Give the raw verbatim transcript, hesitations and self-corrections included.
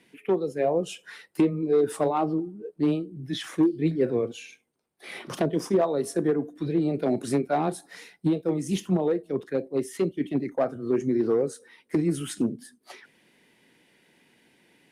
todas elas têm uh, falado em desfibrilhadores. Portanto, eu fui à lei saber o que poderia então apresentar e então existe uma lei, que é o Decreto-Lei cento e oitenta e quatro de dois mil e doze, que diz o seguinte: